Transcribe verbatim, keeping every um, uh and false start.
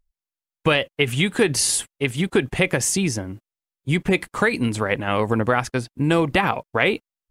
But if you could, if you could pick a season, you pick Creighton's right now over Nebraska's, no doubt, right?